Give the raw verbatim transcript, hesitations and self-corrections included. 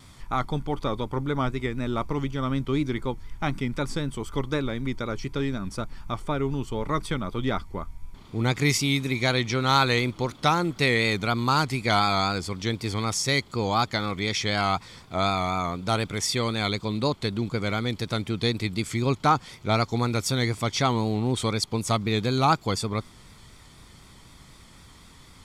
ha comportato problematiche nell'approvvigionamento idrico. Anche in tal senso Scordella invita la cittadinanza a fare un uso razionato di acqua. Una crisi idrica regionale importante e drammatica, le sorgenti sono a secco, Acca non riesce a, a dare pressione alle condotte e dunque veramente tanti utenti in difficoltà. La raccomandazione che facciamo è un uso responsabile dell'acqua e soprattutto